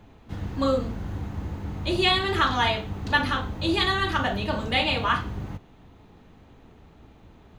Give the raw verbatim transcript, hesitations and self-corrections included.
มึงไอ้เฮียนั่นมันทำอะไรมันทำไอ้เฮียนั่นมันทำแบบนี้กับมึงได้ไงวะ